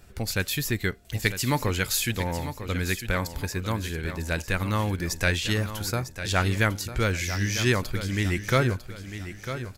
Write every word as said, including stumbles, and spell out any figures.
réponse là-dessus, c'est que effectivement quand j'ai reçu dans, dans mes expériences précédentes, j'avais des alternants ou des stagiaires, tout ça, j'arrivais un petit peu à juger entre guillemets l'école